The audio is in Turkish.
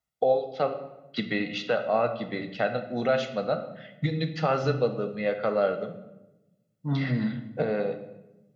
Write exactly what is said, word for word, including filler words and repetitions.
olta gibi, işte ağ gibi kendim uğraşmadan günlük taze balığımı yakalardım. Hmm. Ee,